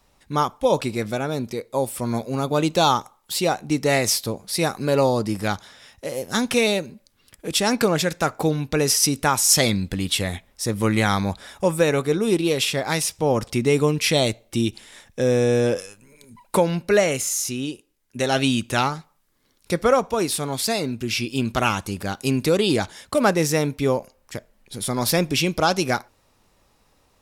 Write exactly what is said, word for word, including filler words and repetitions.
ma pochi che veramente offrono una qualità sia di testo sia melodica, eh, anche c'è anche una certa complessità semplice, se vogliamo, ovvero che lui riesce a esporti dei concetti eh, complessi della vita che però poi sono semplici in pratica, in teoria, come ad esempio, cioè sono semplici in pratica